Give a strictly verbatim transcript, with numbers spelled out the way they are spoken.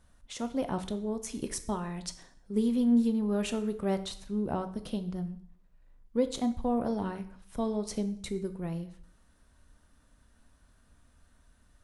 Shortly afterwards he expired, leaving universal regret throughout the kingdom. Rich and poor alike followed him to the grave.